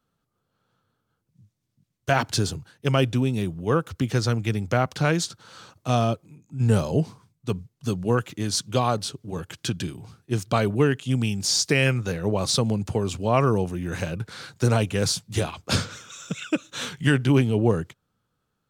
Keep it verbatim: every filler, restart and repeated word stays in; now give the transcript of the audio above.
Baptism. Am I doing a work because I'm getting baptized? Uh, no. The the work is God's work to do. If by work you mean stand there while someone pours water over your head, then I guess, yeah, you're doing a work.